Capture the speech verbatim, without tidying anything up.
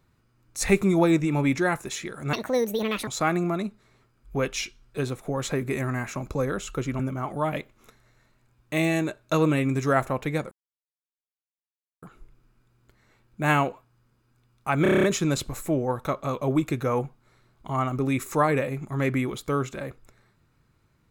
taking away the M L B draft this year. And that includes the international signing money, which is, of course, how you get international players, because you don't own them outright, and eliminating the draft altogether. Now, I mentioned this before, a week ago, on, I believe, Friday, or maybe it was Thursday.